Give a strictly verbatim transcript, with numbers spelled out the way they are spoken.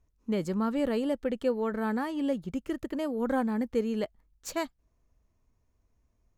நிஜமாவே ரயில பிடிக்க ஓடுறானா இல்ல இடிக்கிறதுக்குனே ஓடுறானான்னு தெரியல, ச்சே.